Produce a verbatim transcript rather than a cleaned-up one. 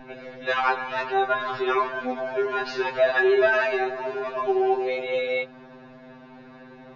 لعلك باخع نفسك ألا يكونوا مؤمنين